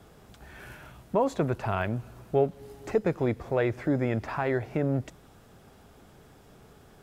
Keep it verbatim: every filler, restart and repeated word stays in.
Most of the time, we'll typically play through the entire hymn